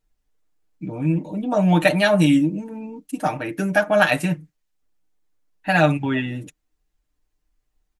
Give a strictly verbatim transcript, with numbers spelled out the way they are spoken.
Đúng. Nhưng mà ngồi cạnh nhau thì cũng thi thoảng phải tương tác qua lại chứ, hay là ngồi